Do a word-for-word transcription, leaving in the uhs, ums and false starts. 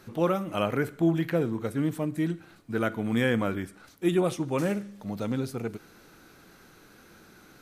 incorporan a la red pública de educación infantil de la Comunidad de Madrid. Ello va a suponer, como también les he repetido,